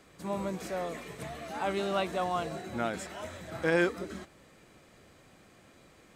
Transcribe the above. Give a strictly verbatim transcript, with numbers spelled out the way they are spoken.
moment, so I really like that one. Nice. Uh,